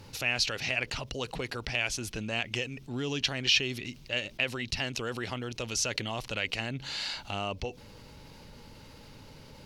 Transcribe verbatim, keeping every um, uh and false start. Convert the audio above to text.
faster. I've had a couple of quicker passes than that, getting really trying to shave every tenth or every hundredth of a second off that I can. Uh, but